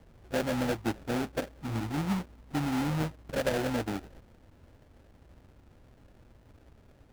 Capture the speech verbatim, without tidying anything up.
cada uno de poeta y niño, y niño cada uno de ellos.